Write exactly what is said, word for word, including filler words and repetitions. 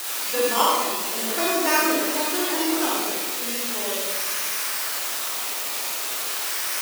The bottom and come down the second and top in four.